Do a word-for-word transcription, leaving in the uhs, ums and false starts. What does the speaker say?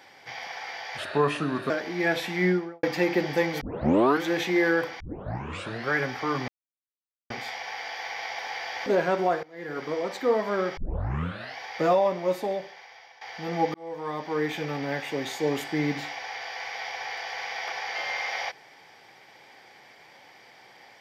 Especially with the E S U really taking things this year. Some great improvements. The headlight later, but let's go over bell and whistle, and then we'll go over operation on actually slow speeds.